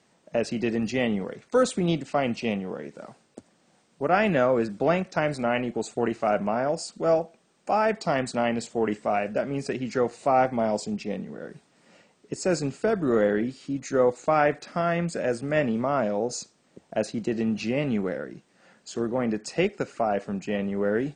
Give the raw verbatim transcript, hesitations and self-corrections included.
as he did in January. First, we need to find January, though. What I know is blank times nine equals forty-five miles. Well, five times nine is forty-five. That means that he drove five miles in January. It says in February he drove five times as many miles as he did in January. So we're going to take the five from January